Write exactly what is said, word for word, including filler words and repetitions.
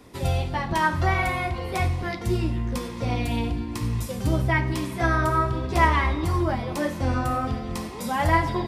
C'est pas parfait cette petite coquette, c'est pour ça qu'il semble qu'à nous elle ressemble. Voilà ce qu'on